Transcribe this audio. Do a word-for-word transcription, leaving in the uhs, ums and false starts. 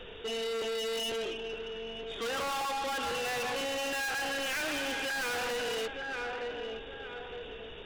صراط الذين أنعمت عليهم